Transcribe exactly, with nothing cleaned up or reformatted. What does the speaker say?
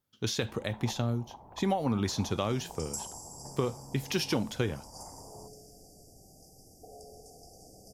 as separate episodes, so you might want to listen to those first. But if you've just jumped here,